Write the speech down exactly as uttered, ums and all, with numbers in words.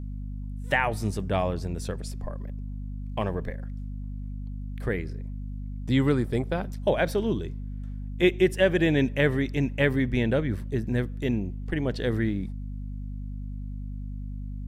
thousands of dollars in the service department on a repair. Crazy. Do you really think that? Oh, absolutely. It, it's evident in every in every B M W, in, in pretty much every